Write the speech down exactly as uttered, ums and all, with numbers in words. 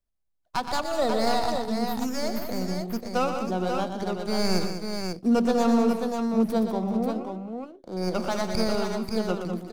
Acabo de ver en TikTok, la verdad creo que no tenemos, no tenemos mucho en común. Eh, ojalá que busques lo que